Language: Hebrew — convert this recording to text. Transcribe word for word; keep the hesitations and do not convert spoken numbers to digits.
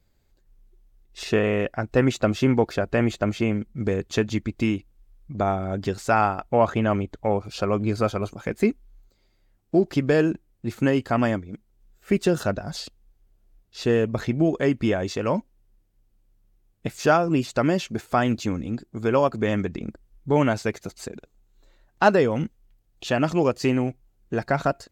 שאתם משתמשים בו כשאתם משתמשים ב-צ'אט ג'י פי טי בגרסה או החינמית או שלוש, גרסה שלוש וחצי, הוא קיבל לפני כמה ימים פיצ'ר חדש שבחיבור איי פי איי שלו אפשר להשתמש בפיין-טיונינג ולא רק באמבדינג. בואו נעשה קצת סדר. עד היום, כשאנחנו רצינו לקחת